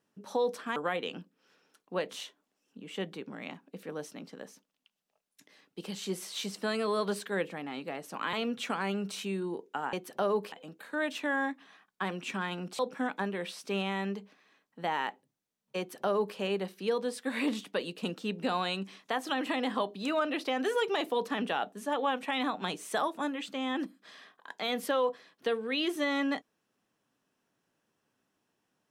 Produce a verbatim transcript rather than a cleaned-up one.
pull time for writing, which you should do, Maria, if you're listening to this. Because she's she's feeling a little discouraged right now, you guys. So I'm trying to, uh, it's okay, encourage her. I'm trying to help her understand that it's okay to feel discouraged, but you can keep going. That's what I'm trying to help you understand. This is like my full-time job. This is what I'm trying to help myself understand. And so the reason